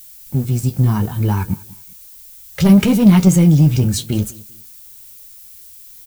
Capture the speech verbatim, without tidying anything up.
wie Signalanlagen. Klein Kevin hatte sein Lieblingsspiel.